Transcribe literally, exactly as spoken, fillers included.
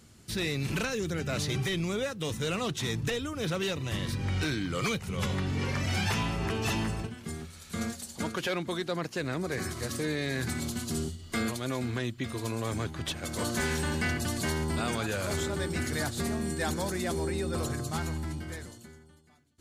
En Radio Tretasi, de nueve a doce de la noche, de lunes a viernes, lo nuestro. Vamos a escuchar un poquito a Marchena, hombre, que hace por lo menos un mes y pico que no lo hemos escuchado. Vamos ya. Cosa de mi creación, de amor y amorío de los hermanos.